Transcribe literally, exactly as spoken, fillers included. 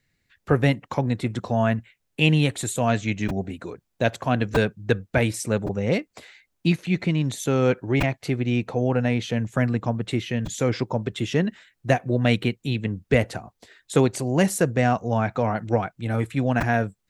prevent cognitive decline. Any exercise you do will be good. That's kind of the, the base level there. If you can insert reactivity, coordination, friendly competition, social competition, that will make it even better. So it's less about like, all right, right, you know, if you want to have